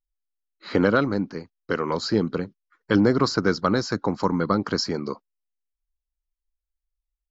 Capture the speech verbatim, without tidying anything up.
Generalmente, pero no siempre, el negro se desvanece conforme van creciendo.